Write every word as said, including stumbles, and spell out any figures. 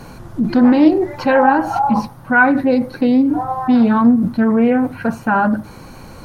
The main terrace is privately beyond the rear facade.